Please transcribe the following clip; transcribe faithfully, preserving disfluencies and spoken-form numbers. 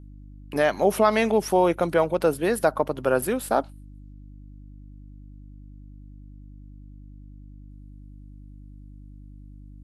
né? O Flamengo foi campeão quantas vezes da Copa do Brasil, sabe?